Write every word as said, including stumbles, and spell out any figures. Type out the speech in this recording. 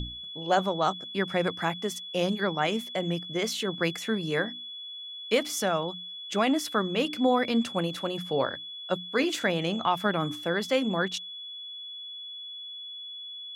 level up your private practice and your life and make this your breakthrough year? If so, join us for Make More in twenty twenty-four, a free training offered on Thursday, March